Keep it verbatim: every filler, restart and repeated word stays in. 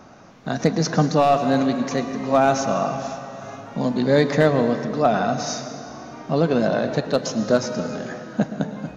I think this comes off and then we can take the glass off. I want to be very careful with the glass. Oh, look at that. I picked up some dust in there.